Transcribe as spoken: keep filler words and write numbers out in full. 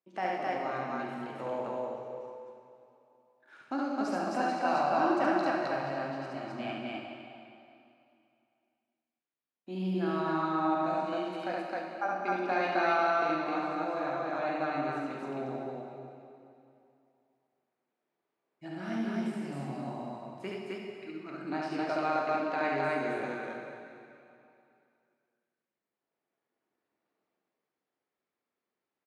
みたいことがあるんですけど、マグコさん、確かワンちゃんちゃんから話してたよね。いいなぁ、私、使い使い使ってみたいなーっていうのがすごい憧れなんですけど、いや、ないんですよ。ぜぜ話伺ってみたいです。